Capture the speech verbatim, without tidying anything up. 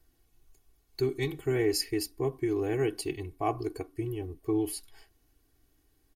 To increase his popularity in public opinion polls.